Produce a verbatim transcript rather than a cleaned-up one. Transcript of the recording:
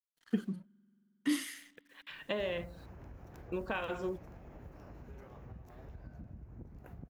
É, no caso